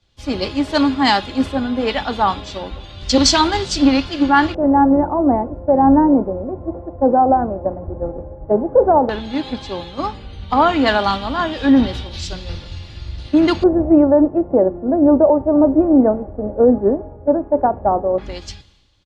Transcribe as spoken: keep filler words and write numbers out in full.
İnsanın hayatı, insanın değeri azalmış oldu. Çalışanlar için gerekli güvenlik önlemleri almayan işverenler nedeniyle sık sık kazalar meydana geliyordu. Ve bu kazaların büyük bir çoğunluğu ağır yaralanmalar ve ölümle sonuçlanıyordu. bin dokuz yüzlü yılların ilk yarısında yılda ortalama bir milyon kişinin öldüğü karın sakatlığı ortaya çıktı.